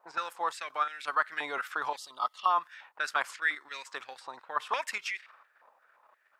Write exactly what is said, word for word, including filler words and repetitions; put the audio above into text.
Zillow for sale by owners, I recommend you go to free wholesaling dot com. That's my free real estate wholesaling course where I'll teach you